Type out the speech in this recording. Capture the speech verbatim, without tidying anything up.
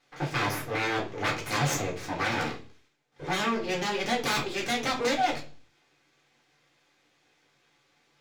Well, lactacid for now. Well, you know, you don't get, you don't get rid of it.